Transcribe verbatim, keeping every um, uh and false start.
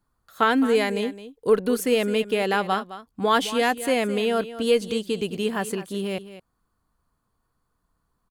خان ضیاء نے اردو سے ایم اے کے علاوہ معاشیات سے ایم اے اور پی ایچ ڈی کی ڈگری حاصل کی ہے۔